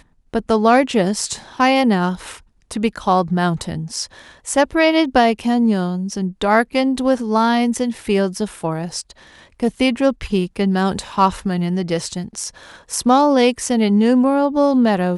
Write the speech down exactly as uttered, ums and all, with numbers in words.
but the largest high enough to be called mountains, separated by canyons and darkened with lines and fields of forest, Cathedral Peak and Mount Hoffman in the distance, small lakes and innumerable meadows